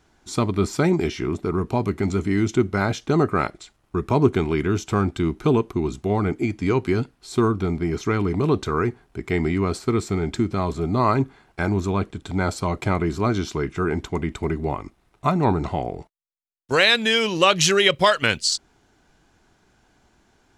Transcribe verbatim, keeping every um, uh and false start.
some of the same issues that Republicans have used to bash Democrats. Republican leaders turned to Philip, who was born in Ethiopia, served in the Israeli military, became a U S citizen in two thousand nine, and was elected to Nassau County's legislature in twenty twenty-one. I'm Norman Hall. Brand new luxury apartments.